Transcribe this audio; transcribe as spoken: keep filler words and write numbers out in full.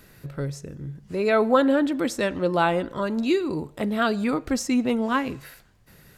person. They are one hundred percent reliant on you and how you're perceiving life.